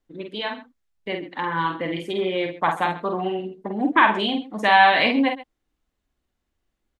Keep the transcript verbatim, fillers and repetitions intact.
Mi tía, te- ah, tenés que pasar por un, como un jardín, o sea, es